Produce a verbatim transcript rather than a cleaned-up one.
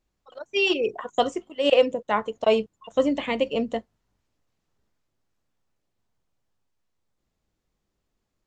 هتخلصي هتخلصي الكلية امتى بتاعتك؟ طيب هتخلصي امتحاناتك امتى؟